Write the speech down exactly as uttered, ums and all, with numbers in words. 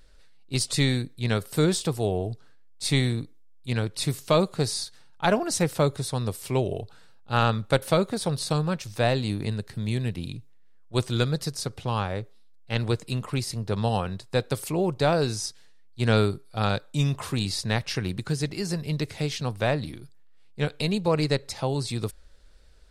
is to, you know, first of all, to, you know, to focus, I don't want to say focus on the floor, um, but focus on so much value in the community with limited supply and with increasing demand that the floor does, you know, uh, increase naturally because it is an indication of value. You know, anybody that tells you the